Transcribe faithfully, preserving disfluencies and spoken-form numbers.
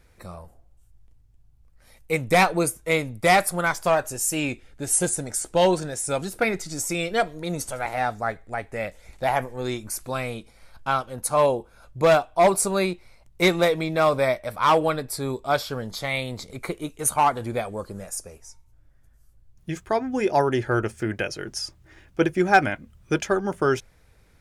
go. And that was, and that's when I started to see the system exposing itself. Just paying attention to seeing, there are many stories I have like like that that I haven't really explained um, and told. But ultimately, it let me know that if I wanted to usher in change, it, could, it it's hard to do that work in that space. You've probably already heard of food deserts, but if you haven't, the term refers